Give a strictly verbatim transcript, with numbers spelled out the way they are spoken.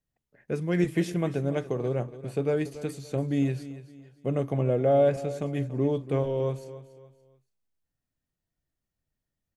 Es muy difícil mantener la cordura. ¿Usted ha visto esos zombies? Bueno, como le hablaba, esos zombies brutos.